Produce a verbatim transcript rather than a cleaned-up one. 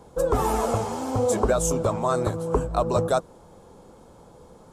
Тебя сюда манит облака.